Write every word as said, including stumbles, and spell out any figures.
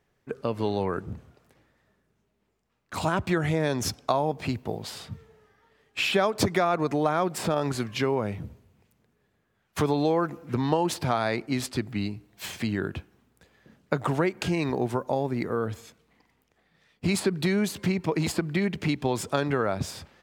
of the Lord. Clap your hands, all peoples. Shout to God with loud songs of joy. For the Lord, the Most High, is to be feared, a great king over all the earth. He subdues people, he subdued peoples under us.